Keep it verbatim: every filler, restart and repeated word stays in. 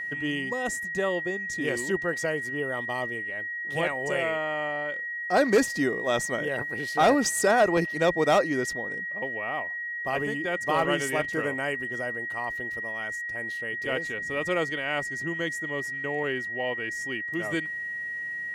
be, must delve into. Yeah, super excited to be around Bobby again. Can't what, wait. Uh, I missed you last night. Yeah, for sure. I was sad waking up without you this morning. Oh, wow. Bobby, I think that's Bobby right slept through the night because I've been coughing for the last ten straight days. Gotcha. So that's what I was going to ask is who makes the most noise while they sleep? Who's no. the